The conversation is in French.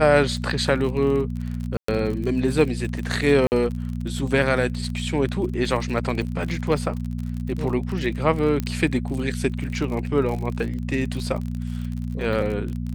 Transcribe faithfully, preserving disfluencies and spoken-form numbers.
très chaleureux. Euh, même les hommes, ils étaient très euh, ouverts à la discussion et tout. Et genre, je m'attendais pas du tout à ça. Et pour le coup, j'ai grave euh, kiffé découvrir cette culture, un peu leur mentalité et tout ça. Et, euh,